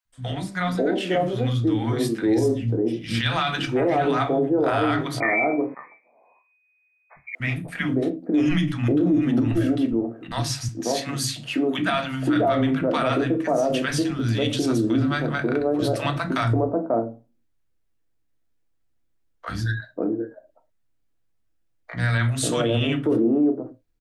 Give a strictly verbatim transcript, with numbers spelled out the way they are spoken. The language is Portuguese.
bons graus bons graus negativos, nos negativos, dois, nos três, dois, de, três, de gelada, de gelado, de congelar a congelar água, assim, a água, bem frio, bem frio, úmido, muito úmido, úmido, não úmido. Nossa, sinusite, cuidado, vai, vai bem preparado, aí, porque se tiver sinusite, essas coisas, vai, vai, vai, costuma atacar. Costuma atacar. Pois é. Pois é. É, leva um sorinho. Leva um sorinho pra